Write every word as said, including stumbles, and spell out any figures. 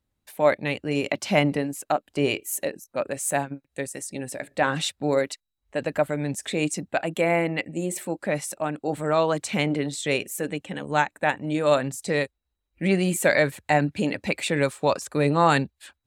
fortnightly attendance updates. It's got this, um, there's this, you know, sort of dashboard that the government's created. But again, these focus on overall attendance rates, so they kind of lack that nuance to really sort of um, paint a picture of what's going on.